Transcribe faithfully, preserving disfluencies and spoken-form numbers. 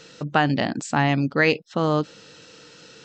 abundance. I am grateful.